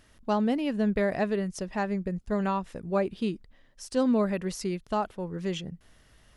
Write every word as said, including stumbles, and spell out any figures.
While many of them bear evidence of having been thrown off at white heat, still more had received thoughtful revision.